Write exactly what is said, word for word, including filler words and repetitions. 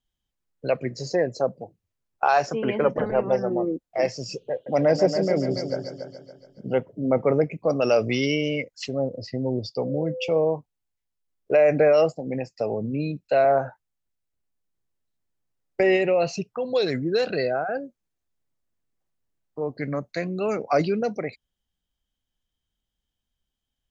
La princesa y el sapo. Ah, esa Sí, ese película, por también, ejemplo, es bueno, amor. A esa sí- eh, bueno, esa sí me gusta. Rec- Me acuerdo que cuando la vi, sí me, sí me gustó mucho. La de Enredados también está bonita. Pero así como de vida real, como que no tengo. Hay una, por ejemplo,